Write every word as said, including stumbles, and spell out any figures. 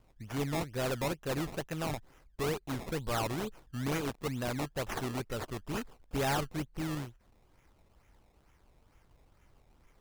जे मैं गड़बड़ करी सकना तो इस बारी मैं एक नवी तफसीली प्रस्तुति तैयार की थी।